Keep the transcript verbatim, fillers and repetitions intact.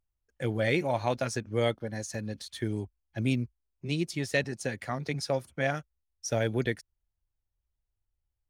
away, or how does it work when I send it to, I mean, Neat, you said it's an accounting software. So I would, ex-